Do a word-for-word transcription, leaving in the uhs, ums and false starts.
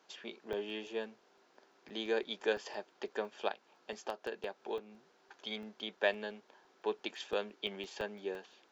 This week, Malaysian legal eagles have taken flight and started their own independent boutique firm in recent years.